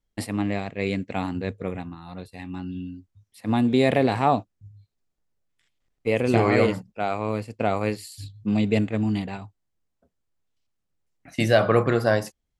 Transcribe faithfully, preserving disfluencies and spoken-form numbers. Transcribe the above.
ese man le va re bien trabajando de programador, o sea, ese man, ese man vive relajado, vive Sí, relajado y ese obvio. trabajo, ese trabajo es muy bien remunerado. Sí, sa- bro, pero ¿sabes?